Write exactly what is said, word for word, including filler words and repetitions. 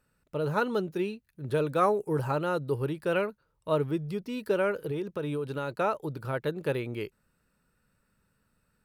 प्रधानमंत्री जलगांव उढ़ाना दोहरीकरण और विद्युतीकरण रेल परियोजना का उद्घाटन करेंगे।